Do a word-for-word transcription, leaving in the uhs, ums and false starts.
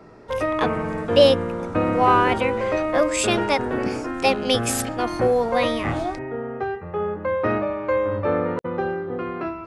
A big water ocean that, that makes the whole land.